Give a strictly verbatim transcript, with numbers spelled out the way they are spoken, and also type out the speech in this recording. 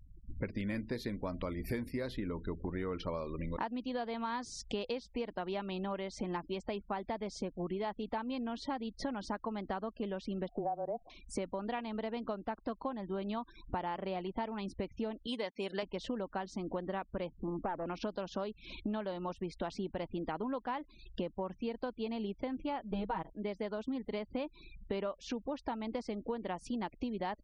pertinentes en cuanto a licencias y lo que ocurrió el sábado y domingo. Ha admitido además que es cierto, había menores en la fiesta y falta de seguridad, y también nos ha dicho, nos ha comentado que los investigadores se pondrán en breve en contacto con el dueño para realizar una inspección y decirle que su local se encuentra precintado. Nosotros hoy no lo hemos visto así precintado. Un local que, por cierto, tiene licencia de bar desde dos mil trece, pero supuestamente se encuentra sin actividad